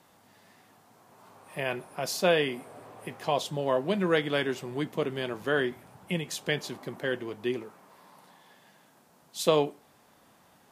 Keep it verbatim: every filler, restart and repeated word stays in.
And I say it costs more. Our window regulators, when we put them in, are very inexpensive compared to a dealer. So